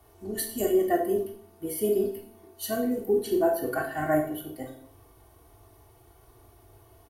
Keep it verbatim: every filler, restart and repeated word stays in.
Guzti horietatik, bizirik, soilik gutxi batzuk jarraitu zuten.